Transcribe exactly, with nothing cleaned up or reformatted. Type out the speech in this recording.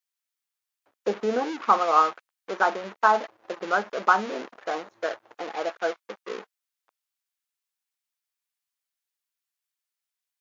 The human homologue was identified as the most abundant transcript in adipose tissue.